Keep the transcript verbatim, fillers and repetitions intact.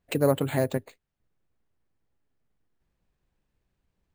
كده بقى طول حياتك.